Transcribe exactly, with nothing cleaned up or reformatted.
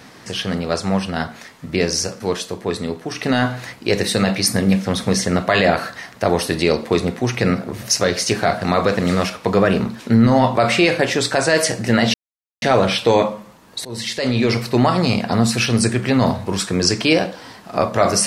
совершенно невозможно без творчества позднего Пушкина. И это все написано в некотором смысле на полях того, что делал поздний Пушкин в своих стихах. И мы об этом немножко поговорим. Но вообще я хочу сказать для начала, что словосочетание «ежик в тумане», оно совершенно закреплено в русском языке. Правда,